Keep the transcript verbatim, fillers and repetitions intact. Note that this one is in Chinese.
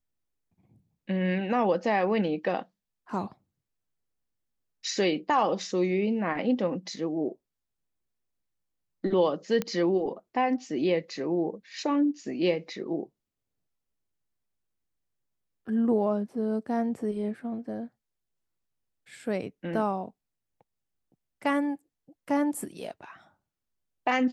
嗯，那我再问你一个，好，水稻属于哪一种植物？裸子植物、单子叶植物、双子叶植物。裸子、柑子叶双子、水嗯，稻、柑柑子叶吧。单